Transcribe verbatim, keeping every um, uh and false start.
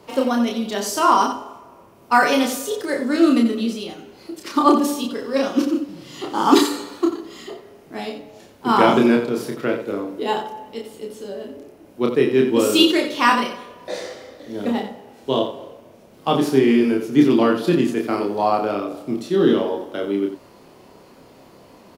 the one that you just saw, are in a secret room in the museum. It's called the secret room. um, right? The um, Gabinetto Secreto. Yeah, it's, it's a... What they did was... secret cabinet. Yeah. Go ahead. Well, obviously, in this, these are large cities, they found a lot of material that we would